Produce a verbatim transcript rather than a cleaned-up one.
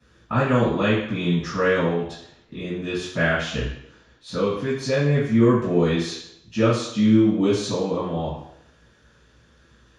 I don't like being trailed in this fashion. So if it's any of your boys, just you whistle them off.